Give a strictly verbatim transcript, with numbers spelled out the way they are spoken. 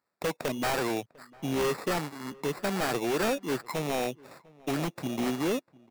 toque amargo, y ese, esa amargura es como un equilibrio